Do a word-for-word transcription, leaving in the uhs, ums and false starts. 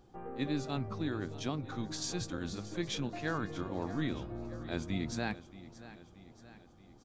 It is unclear if Jungkook's sister is a fictional character or real, as the exact